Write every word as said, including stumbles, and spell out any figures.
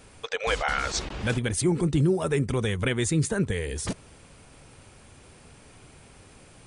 No te muevas. La diversión continúa dentro de breves instantes.